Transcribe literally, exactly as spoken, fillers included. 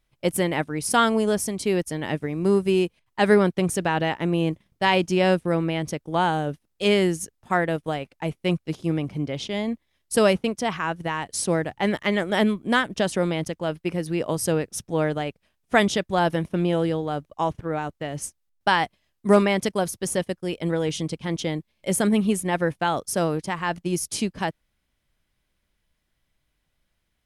It's in every song we listen to. It's in every movie. Everyone thinks about it. I mean, the idea of romantic love is part of, like, I think the human condition. So I think to have that sort of, and, and, and not just romantic love, because we also explore like friendship love and familial love all throughout this, but romantic love specifically in relation to Kenshin is something he's never felt. So to have these two cuts